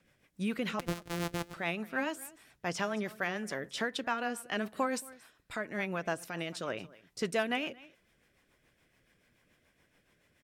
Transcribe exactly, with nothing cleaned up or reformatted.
You can help praying for us by telling your friends or church about us, and of course, partnering with us financially. To donate,